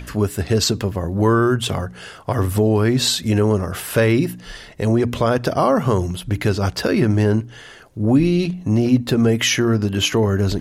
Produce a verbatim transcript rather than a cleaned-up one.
with the hyssop of our words, our our voice, you know, and our faith, and we apply it to our homes. Because I tell you, men, we need to make sure the destroyer doesn't